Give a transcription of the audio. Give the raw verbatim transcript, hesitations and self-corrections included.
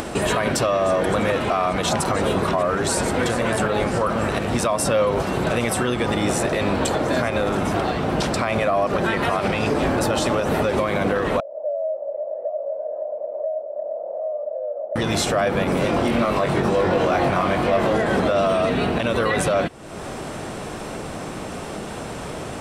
Trying to limit uh, emissions coming from cars, which I think is really important. And he's also, I think it's really good that he's in kind of tying it all up with the economy, especially with the going under. Really striving, and even on like a global economic level, the, I know there was a